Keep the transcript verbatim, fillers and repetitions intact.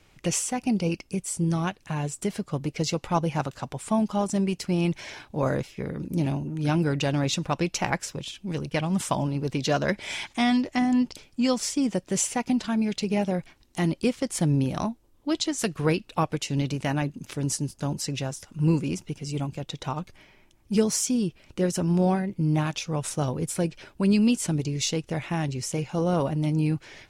The second date, it's not as difficult because you'll probably have a couple phone calls in between, or if you're, you know, younger generation, probably text, which really get on the phone with each other. And, and you'll see that the second time you're together, and if it's a meal, which is a great opportunity, then I, for instance, don't suggest movies because you don't get to talk. You'll see there's a more natural flow. It's like when you meet somebody, you shake their hand, you say hello, and then you